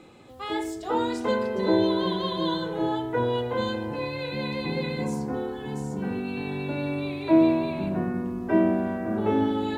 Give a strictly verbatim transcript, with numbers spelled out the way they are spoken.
As stars look down upon the peaceful sea, for